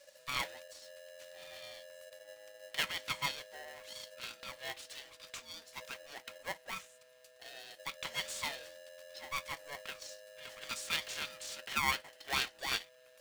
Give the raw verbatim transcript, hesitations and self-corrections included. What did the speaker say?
parents, uh, every developers uh, uh, wants to use the tools that they want to work with, uh, but do it so, so that their work is, you know, in a sanctioned, secure, and compliant way.